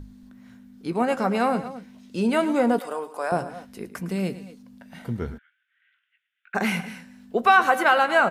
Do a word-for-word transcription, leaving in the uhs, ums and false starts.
이번에 가면 이 년 후에나 돌아올 거야. 근데 근데 오빠가 가지 말라면